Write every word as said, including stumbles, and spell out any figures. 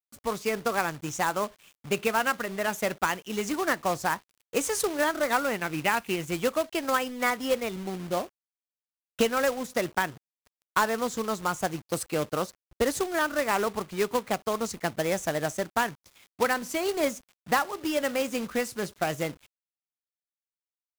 por ciento garantizado de que van a aprender a hacer pan. Y les digo una cosa, ese es un gran regalo de Navidad, fíjense. Yo creo que no hay nadie en el mundo que no le guste el pan. Habemos unos más adictos que otros, pero es un gran regalo porque yo creo que a todos nos encantaría saber hacer pan. What I'm saying is, that would be an amazing Christmas present.